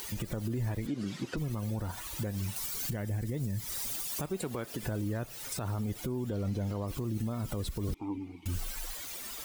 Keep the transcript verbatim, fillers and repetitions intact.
yang kita beli hari ini itu memang murah dan gak ada harganya. Tapi coba kita lihat saham itu dalam jangka waktu lima atau sepuluh tahun.